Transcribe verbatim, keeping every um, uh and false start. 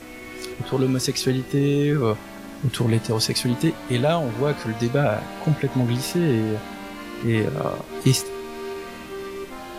autour de l'homosexualité, euh, autour de l'hétérosexualité, et là on voit que le débat a complètement glissé, et, et, euh, et